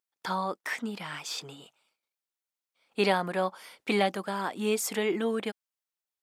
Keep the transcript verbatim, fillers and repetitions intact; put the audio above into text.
더 크니라 하시니 이러함으로 빌라도가 예수를 놓으려